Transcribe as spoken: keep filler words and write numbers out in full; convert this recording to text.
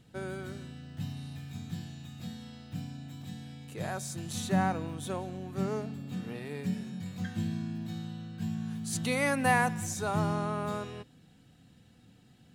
casting shadows over red skin that the sun